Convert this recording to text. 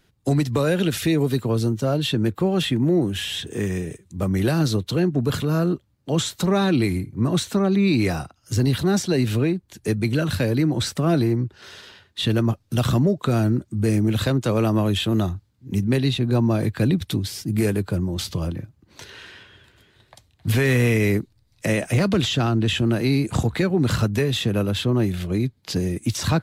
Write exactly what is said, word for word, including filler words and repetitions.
ומתברר לפי רוביק רוזנטל שמקור השימוש אה, במילה הזאת טרמפ הוא בכלל אוסטרלי, מאוסטרליה. זה נכנס לעברית אה, בגלל חיילים אוסטרלים שלחמו כאן במלחמת העולם הראשונה. נדמה לי שגם האקליפטוס הגיע לכאן מאוסטרליה. והיה בלשן לשונאי חוקר ומחדש של הלשון העברית, יצחק